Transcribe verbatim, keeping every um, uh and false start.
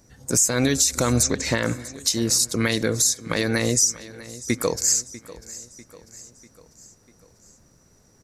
The sandwich comes with ham, cheese, tomatoes, mayonnaise, pickles.